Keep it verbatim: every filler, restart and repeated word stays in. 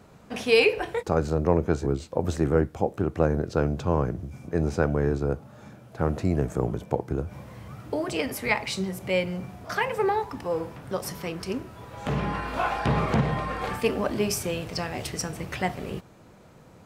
Cute. Titus Andronicus was obviously a very popular play in its own time, in the same way as a Tarantino film is popular. Audience reaction has been kind of remarkable. Lots of fainting. I think what Lucy, the director, has done so cleverly